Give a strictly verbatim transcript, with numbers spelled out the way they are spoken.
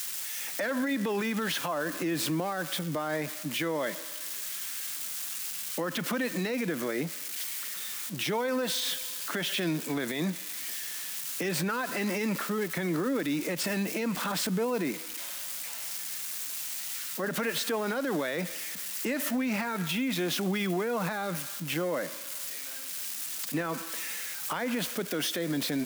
Every believer's heart is marked by joy. Or to put it negatively, joyless Christian living is not an incongruity, it's an impossibility. Or to put it still another way, if we have Jesus, we will have joy. Amen. Now, I just put those statements in